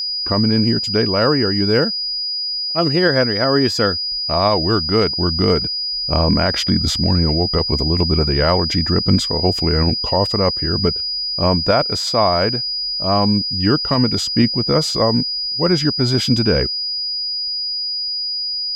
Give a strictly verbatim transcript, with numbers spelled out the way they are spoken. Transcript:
coming in here today. Larry, are you there? I'm here, Henry. How are you, sir? Ah, we're good. We're good. Um, actually, this morning I woke up with a little bit of the allergy dripping, so hopefully I don't cough it up here. But um, that aside, um, you're coming to speak with us. Um, what is your position today?